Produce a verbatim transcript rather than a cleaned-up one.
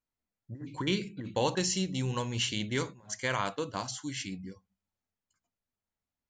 Di qui l'ipotesi di un omicidio mascherato da suicidio.